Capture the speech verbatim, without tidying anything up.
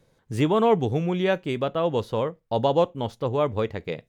জীৱনৰ বহুমূলীয়া কেইবাটাও বছৰ অবাবত নষ্ট হোৱাৰ ভয় থাকে